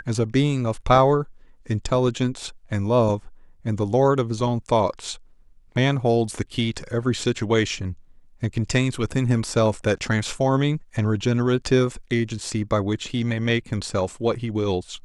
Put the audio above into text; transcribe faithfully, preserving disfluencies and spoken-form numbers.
as a being of power, intelligence, and love, and the lord of his own thoughts. Man holds the key to every situation, and contains within himself that transforming and regenerative agency by which he may make himself what he wills.